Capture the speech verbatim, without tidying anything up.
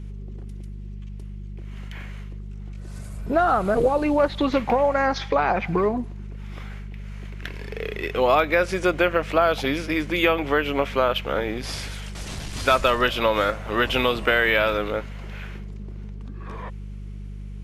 Nah, man, Wally West was a grown-ass Flash, bro. Well, I guess he's a different Flash. He's he's the young version of Flash, man. He's not the original, man. Original's Barry Allen, man.